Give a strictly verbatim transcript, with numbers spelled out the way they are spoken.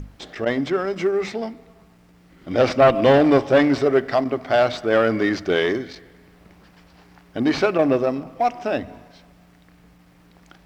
stranger in Jerusalem, and hast not known the things that are come to pass there in these days? And he said unto them, What things?